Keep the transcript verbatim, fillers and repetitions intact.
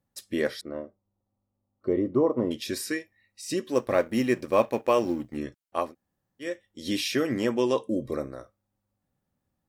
спешно. Коридорные часы сипло пробили два пополудни, а в ноге еще не было убрано.